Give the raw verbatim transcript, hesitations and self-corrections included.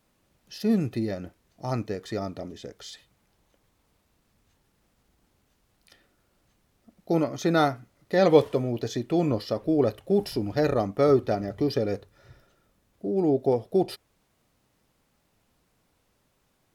syntien anteeksi antamiseksi. Kun sinä kelvottomuutesi tunnossa kuulet kutsun Herran pöytään ja kyselet, kuuluuko kutsu